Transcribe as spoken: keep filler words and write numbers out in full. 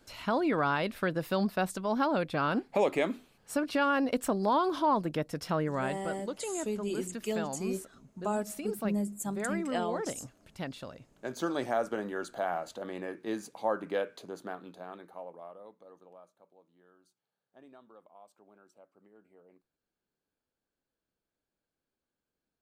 Telluride for the film festival. Hello, John. Hello, Kim. So, John, it's a long haul to get to Telluride, but looking at the list of films, it seems like very rewarding, else. potentially. And certainly has been in years past. I mean, it is hard to get to this mountain town in Colorado, but over the last couple of years, any number of Oscar winners have premiered here.